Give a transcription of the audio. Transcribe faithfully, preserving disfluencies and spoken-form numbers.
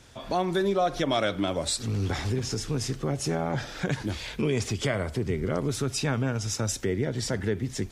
Am venit la chemarea dumneavoastră. Da, trebuie să spun, situația da. nu este chiar atât de gravă. Soția mea însă s-a speriat și s-a grăbit să